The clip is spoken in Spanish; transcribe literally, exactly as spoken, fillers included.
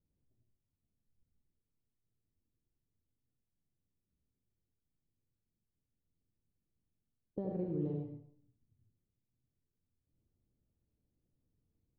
Terrible.